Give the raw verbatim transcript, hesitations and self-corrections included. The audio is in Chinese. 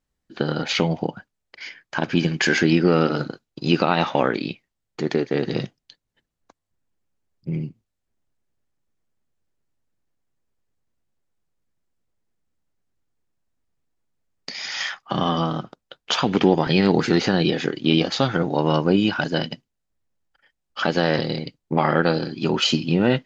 的生活，它毕竟只是一个一个爱好而已。对对对对，嗯啊、差不多吧，因为我觉得现在也是也也算是我吧唯一还在还在玩儿的游戏，因为